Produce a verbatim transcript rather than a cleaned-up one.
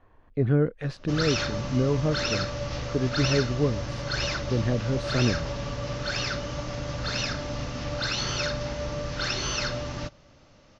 In her estimation, no husband could have behaved worse than had her son-in-law.